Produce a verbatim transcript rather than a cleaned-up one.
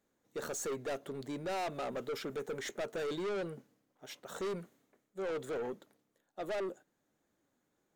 יחסי דת ומדינה, מעמדו של בית המשפט העליון, השטחים ועוד ועוד. אבל